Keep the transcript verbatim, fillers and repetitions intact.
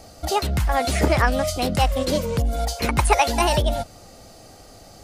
ठीक है, और I'm not snake, क्या क्योंकि अच्छा लगता है, लेकिन